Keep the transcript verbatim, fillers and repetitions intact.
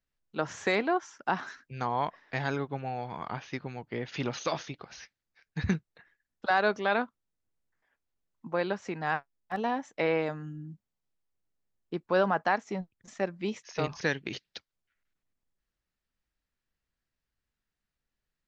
¿Los celos? Ah, No, es algo como así como que filosófico, así. claro, claro. Vuelo sin alas. Em, y puedo matar sin ser Sin visto. ser visto.